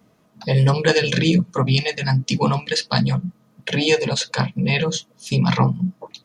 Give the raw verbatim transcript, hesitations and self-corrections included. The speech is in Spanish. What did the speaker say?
El nombre del río proviene del antiguo nombre español: Río de los Carneros Cimarrón.